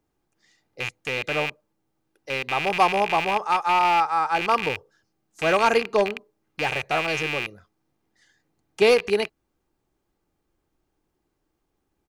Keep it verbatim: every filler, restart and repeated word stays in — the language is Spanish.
Este, pero eh, vamos, vamos, vamos a, a, a, al mambo. Fueron a Rincón y arrestaron a Eliezer Molina. ¿Qué tiene